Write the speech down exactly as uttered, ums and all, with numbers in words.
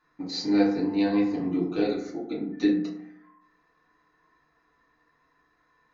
Snat-nni n temdukal fukkent-d.